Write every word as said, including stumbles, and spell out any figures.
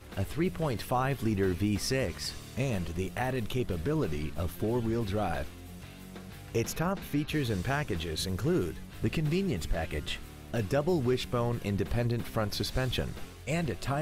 a three point five liter V six, and the added capability of four-wheel drive. Its top features and packages include the convenience package, a double wishbone independent front suspension, and a tire